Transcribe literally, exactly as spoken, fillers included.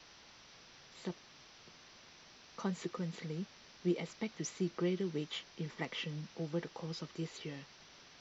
Sub- Consequently, we expect to see greater wage inflation over the course of this year.